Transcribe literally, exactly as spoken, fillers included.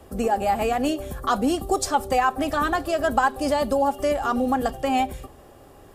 दिया गया है, यानी अभी कुछ हफ्ते, आपने कहा ना कि अगर बात की जाए दो हफ्ते अमूमन लगते हैं